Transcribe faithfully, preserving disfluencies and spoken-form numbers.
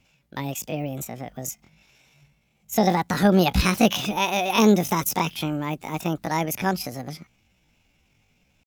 my experience of it was sort of at the homeopathic end of that spectrum, I, I think, but I was conscious of it.